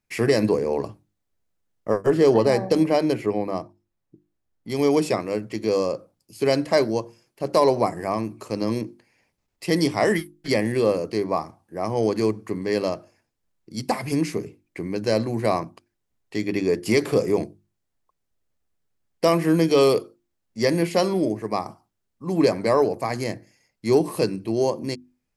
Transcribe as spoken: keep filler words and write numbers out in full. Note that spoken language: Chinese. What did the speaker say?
十点左右了。而而且我在登哦，山的时候呢，因为我想着这个，虽然泰国它到了晚上可能天气还是炎热的，对吧？然后我就准备了一大瓶水，准备在路上这个这个解渴用。当时那个沿着山路是吧，路两边儿我发现有很多那。